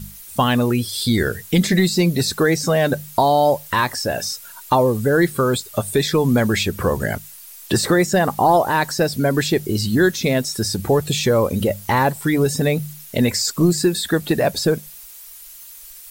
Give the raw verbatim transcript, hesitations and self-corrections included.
finally here. Introducing Disgraceland All Access, our very first official membership program. Disgraceland All Access membership is your chance to support the show and get ad-free listening, an exclusive scripted episode